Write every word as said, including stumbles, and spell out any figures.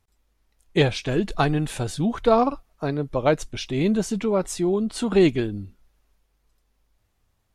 Er stellt einen Versuch dar, eine bereits bestehende Situation zu regeln.